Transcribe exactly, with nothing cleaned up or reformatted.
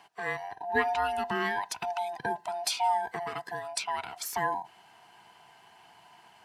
um, wondering about and being open to America Intuitive. So